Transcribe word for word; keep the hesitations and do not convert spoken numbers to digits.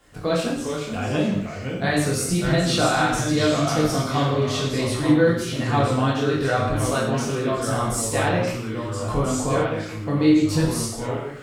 The questions? questions. Dive in. Dive in. All right, so Steve Henshaw asks, do you have any tips on convolution-based reverbs and how to modulate their output slightly so they don't sound static, quote unquote, or maybe tips